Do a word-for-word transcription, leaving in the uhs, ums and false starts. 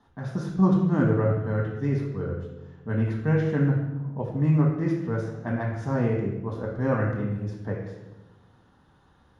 As the supposed murderer heard these words, an expression of mingled distress and anxiety was apparent in his face.